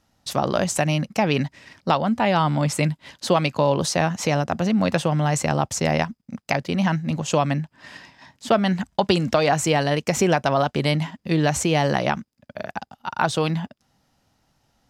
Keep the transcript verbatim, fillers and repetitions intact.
Yhdysvalloissa, niin kävin lauantai-aamuisin Suomi-koulussa ja siellä tapasin muita suomalaisia lapsia ja käytiin ihan niin kuin Suomen, Suomen opintoja siellä. Eli sillä tavalla pidin yllä siellä ja asuin